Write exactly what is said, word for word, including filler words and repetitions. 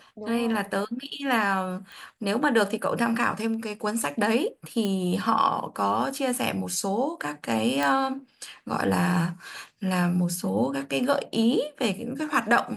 Cho Đúng nên là rồi. tớ nghĩ là nếu mà được thì cậu tham khảo thêm cái cuốn sách đấy, thì họ có chia sẻ một số các cái ờ, gọi là là một số các cái gợi ý về những cái hoạt động